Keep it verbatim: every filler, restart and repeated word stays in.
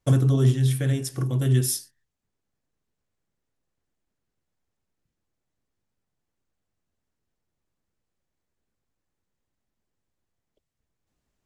São metodologias diferentes por conta disso.